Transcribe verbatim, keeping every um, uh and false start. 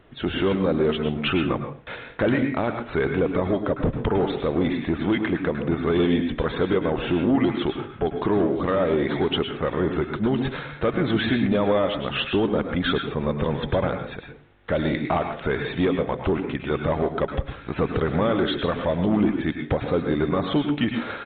Усё належным чынам. Калі акцыя для таго, каб проста выйсці з выклікам ды заявіць пра сябе на ўсю вуліцу, бо кроў грае і хочацца рызыкнуць, тады зусім не важна, што напішацца на транспаранце. Калі акцыя сведама толькі для таго, каб затрымалі, штрафанулі ці пасадзілі на суткі,